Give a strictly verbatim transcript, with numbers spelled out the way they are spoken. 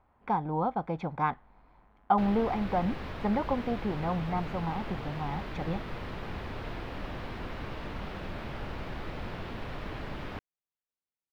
cả lúa và cây trồng cạn. Ông Lưu Anh Tuấn, giám đốc công ty thủy nông Nam Sông Mã, tỉnh Thanh Hóa cho biết.